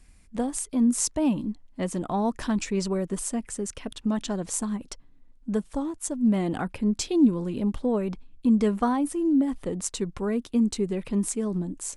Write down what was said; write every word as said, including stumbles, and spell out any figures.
Thus, in Spain, as in all countries where the sex is kept much out of sight, the thoughts of men are continually employed in devising methods to break into their concealments.